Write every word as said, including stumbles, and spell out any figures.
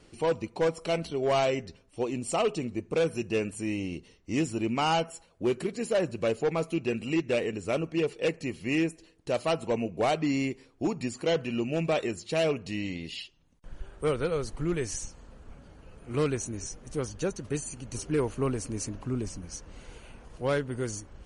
for the courts countrywide for insulting the presidency. His remarks were criticized by former student leader and ZANU-P F activist Tafadzwa Mugwadi, who described Lumumba as childish. Well, that was clueless, lawlessness. It was just a basic display of lawlessness and cluelessness. Why? Because